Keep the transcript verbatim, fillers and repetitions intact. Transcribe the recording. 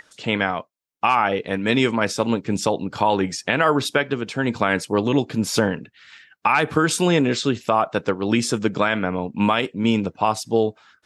came out, I and many of my settlement consultant colleagues and our respective attorney clients were a little concerned. I personally initially thought that the release of the Glam memo might mean the possible